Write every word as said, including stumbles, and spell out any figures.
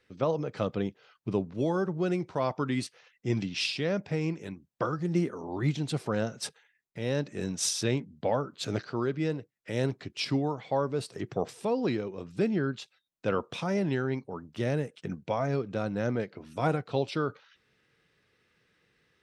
development company with award-winning properties in the Champagne and Burgundy regions of France and in Saint Bart's in the Caribbean, and Couture Harvest, a portfolio of vineyards that are pioneering organic and biodynamic viticulture.